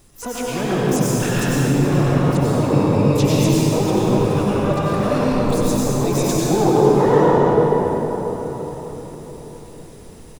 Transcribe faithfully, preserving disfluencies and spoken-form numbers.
Such